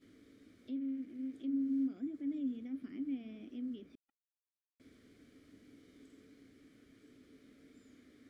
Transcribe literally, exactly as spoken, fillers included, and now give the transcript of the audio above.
Em em mở theo cái này thì đâu phải về em ghép